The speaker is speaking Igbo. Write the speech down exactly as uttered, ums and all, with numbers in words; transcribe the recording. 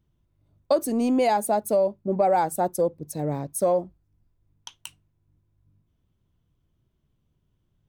Otu n'ime asatọ mụbara asatọ pụtara atọ.